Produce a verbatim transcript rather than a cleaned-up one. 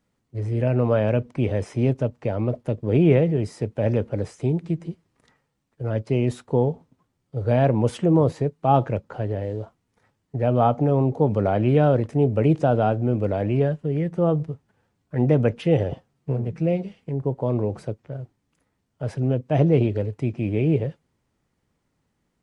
Jazeera नुमा अरब की हैसियत अब क़यामत तक वही है जो इससे पहले फ़लस्तीन की थी। चुनांचे इसको गैर मुस्लिमों से पाक रखा जाएगा। जब आपने उनको बुला लिया और इतनी बड़ी तादाद में बुला लिया तो ये तो अब अंडे बच्चे हैं, वो निकलेंगे, इनको कौन रोक सकता है। असल में पहले ही गलती की गई है।